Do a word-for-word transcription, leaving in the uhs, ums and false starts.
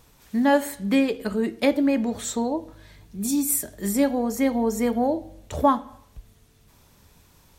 neuf D rue Edmé Boursault, dix, zéro zéro zéro, Troyes